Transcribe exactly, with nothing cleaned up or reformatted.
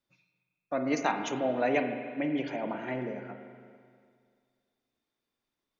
ตอนนี้สามชั่วโมงแล้วยังไม่มีใครเอามาให้เลยครับ